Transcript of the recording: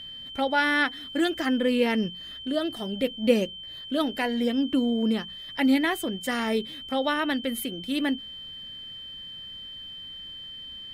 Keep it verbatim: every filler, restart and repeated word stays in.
เพราะว่าเรื่องการเรียนเรื่องของเด็กๆเรื่องของการเลี้ยงดูเนี่ยอันนี้น่าสนใจเพราะว่ามันเป็นสิ่งที่มัน